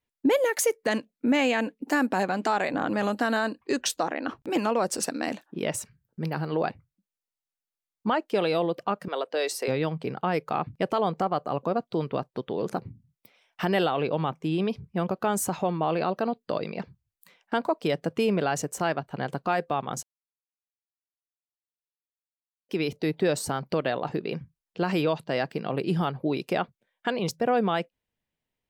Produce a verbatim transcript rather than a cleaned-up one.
Mennäänkö sitten meidän tämän päivän tarinaan? Meillä on tänään yksi tarina. Minna, luet sä sen meille? Yes, minähän luen. Maikki oli ollut Acmella töissä jo jonkin aikaa ja talon tavat alkoivat tuntua tutuilta. Hänellä oli oma tiimi, jonka kanssa homma oli alkanut toimia. Hän koki, että tiimiläiset saivat häneltä kaipaamansa. Maikki viihtyi työssään todella hyvin. Lähijohtajakin oli ihan huikea. Hän inspiroi Maikki